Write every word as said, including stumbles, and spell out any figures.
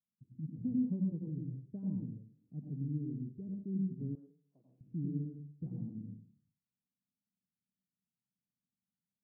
You can't help but be astounded at the nearly decade's worth of pure dominance.